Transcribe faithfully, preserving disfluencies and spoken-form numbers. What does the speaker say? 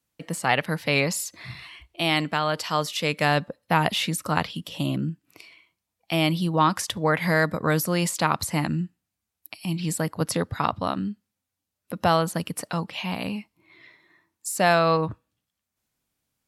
the side of her face. And Bella tells Jacob that she's glad he came. And he walks toward her, but Rosalie stops him. And he's like, what's your problem? But Bella's like, it's okay. So